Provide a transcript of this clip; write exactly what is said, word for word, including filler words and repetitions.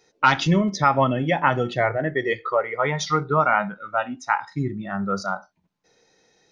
اکنون توانایی ادا کردن بدهکاری‌هایش را دارد ولی تأخیر می‌اندازد.